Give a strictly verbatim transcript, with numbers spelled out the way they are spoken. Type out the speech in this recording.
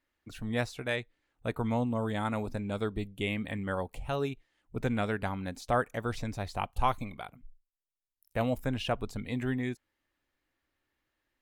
from yesterday, like Ramon Laureano with another big game and Merrill Kelly with another dominant start ever since I stopped talking about him. Then we'll finish up with some injury news.